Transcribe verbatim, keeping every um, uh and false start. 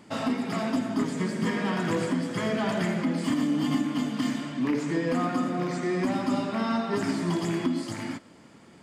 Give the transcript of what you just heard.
Los que esperan, los que esperan en Jesús, los que aman, los que aman a Jesús.